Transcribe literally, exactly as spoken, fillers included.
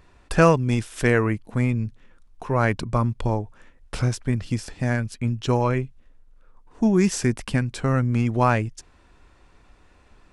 "Tell me, Fairy Queen," cried Bumpo, clasping his hands in joy, "who is it can turn me white?"